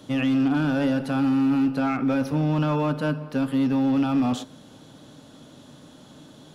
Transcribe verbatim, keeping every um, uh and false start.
آية تعبثون وتتخذون مصيرا